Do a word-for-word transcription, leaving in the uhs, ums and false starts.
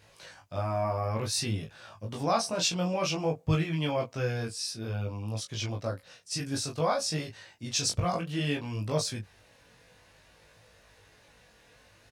Росії. От, власне, чи ми можемо порівнювати, ну, скажімо так, ці дві ситуації, і чи справді досвід